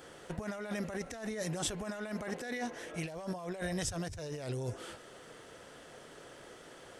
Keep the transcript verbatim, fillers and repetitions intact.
No se pueden hablar en paritaria, no se pueden hablar en paritaria y la vamos a hablar en esa mesa de diálogo.